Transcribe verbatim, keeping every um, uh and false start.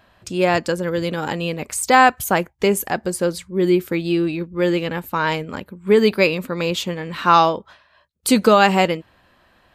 Dia doesn't really know any next steps. Like, this episode's really for you. You're really gonna find like really great information on how to go ahead and